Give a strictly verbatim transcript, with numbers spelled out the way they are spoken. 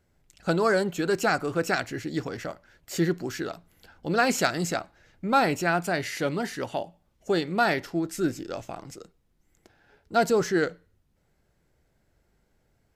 很多人觉得价格和价值是一回事儿，其实不是的。我们来想一想，卖家在什么时候会卖出自己的房子？那就是